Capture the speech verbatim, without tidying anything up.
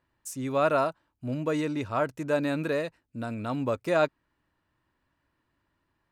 ಈ ವಾರ ಮುಂಬೈಯಲ್ಲಿ ಹಾಡ್ತಿದಾನೆ ಅಂದ್ರೆ ನಂಗ್ ನಂಬಕ್ಕೇ ಆಗ್ತಿಲ್ಲ.